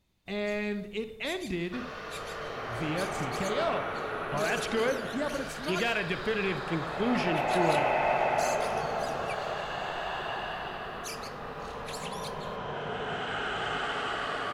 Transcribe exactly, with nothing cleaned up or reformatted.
And it ended via T K O. Oh, that's good. Yeah, but it's not. You got a definitive conclusion to it.